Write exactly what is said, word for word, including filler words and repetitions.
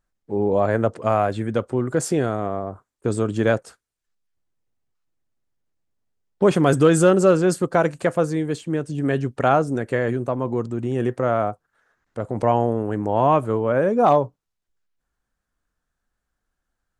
O, a renda, a dívida pública, sim, a Tesouro Direto. Poxa, mas dois anos, às vezes, pro cara que quer fazer um investimento de médio prazo, né? Quer juntar uma gordurinha ali pra, pra comprar um imóvel, é legal.